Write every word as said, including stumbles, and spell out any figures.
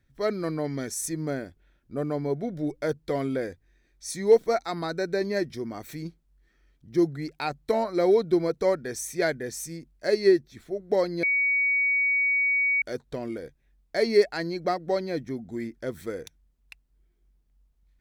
ƒe nɔnɔme si me nɔnɔme bubu etɔ̃ le siwo ƒe amadede nye dzomafi. Dzogoe atɔ̃ le wo dometɔ ɖe sia ɖe si eye dziƒogbɔ nye etɔ̃ le eye anyigbagbɔ nye dzogoe eve.